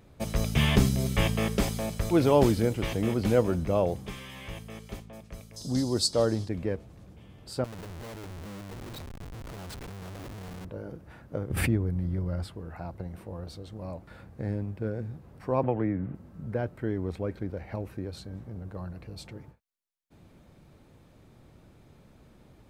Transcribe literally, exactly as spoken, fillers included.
It was always interesting. It was never dull. We were starting to get some and, uh, a few in the U S were happening for us as well. And uh, probably that period was likely the healthiest in, in the Garnet history.